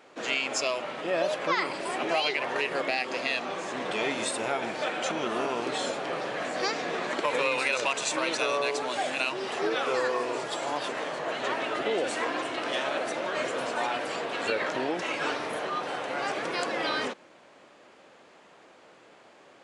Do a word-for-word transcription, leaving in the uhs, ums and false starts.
Jean, so yeah, that's pretty. I'm probably going to breed her back to him. They used to have two of those. Huh? Hopefully we'll get a bunch of stripes out of the next one, you know? Two of those. Awesome. Cool. Is that cool?